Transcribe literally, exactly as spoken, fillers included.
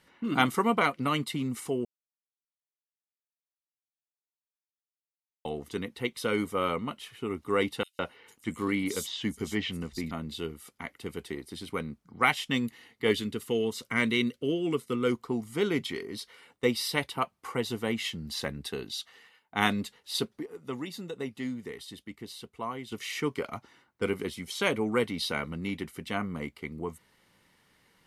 Hmm. And from about nineteen forty, and it takes over a much sort of greater degree of supervision of these kinds of activities. This is when rationing goes into force, and in all of the local villages, they set up preservation centres. And su- the reason that they do this is because supplies of sugar that have, as you've said already, Sam, are needed for jam making were